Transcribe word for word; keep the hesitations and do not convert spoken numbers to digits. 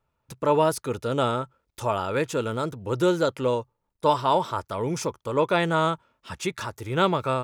प्रवास करतना थळाव्या चलनांत बदल जातलो तो हांव हाताळूंक शकतलों काय ना हाची खात्री ना म्हाका.